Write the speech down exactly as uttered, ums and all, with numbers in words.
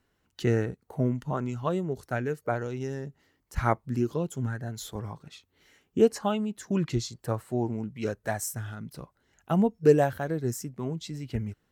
که کمپانی‌های مختلف برای تبلیغات اومدن سراغش. یه تایمی طول کشید تا فرمول بیاد دست همتا، اما بالاخره رسید به اون چیزی که می